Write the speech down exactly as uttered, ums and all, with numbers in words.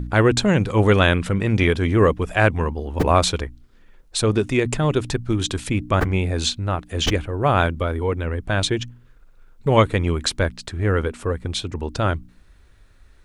I returned overland from India to Europe with admirable velocity, so that the account of Tipu's defeat by me has not as yet arrived by the ordinary passage, nor can you expect to hear of it for a considerable time.